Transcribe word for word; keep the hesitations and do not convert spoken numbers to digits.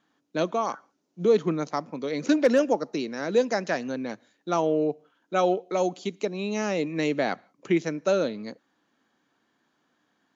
แล้วก็ด้วยทุนทรัพย์ของตัวเองซึ่งเป็นเรื่องปกตินะเรื่องการจ่ายเงินเนี่ยเราเราเราคิดกันง่ายๆในแบบพรีเซนเตอร์อย่างเงี้ย